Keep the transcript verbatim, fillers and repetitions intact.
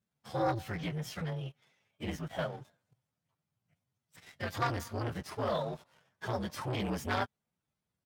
hold forgiveness from any, it is withheld. Now Thomas, one of the twelve, called the twin, was not